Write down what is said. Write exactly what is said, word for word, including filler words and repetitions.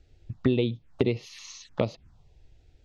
Play tres.